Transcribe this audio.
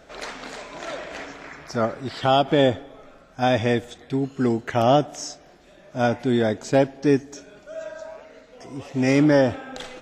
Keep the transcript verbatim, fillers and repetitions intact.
So, ich habe I have two blue cards. Uh, do you accept it? Ich nehme